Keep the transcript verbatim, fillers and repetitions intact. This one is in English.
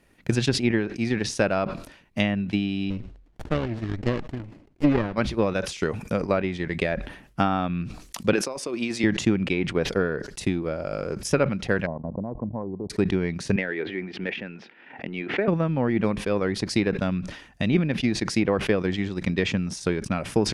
because it's just easier easier to set up, and the oh, easier to get too. Yeah, much, well, that's true. A lot easier to get, um, but it's also easier to engage with or to uh, set up and tear down. Like in Arkham Horror, you're basically doing scenarios, you're doing these missions, and you fail them, or you don't fail, or you succeed at them. And even if you succeed or fail, there's usually conditions, so it's not a full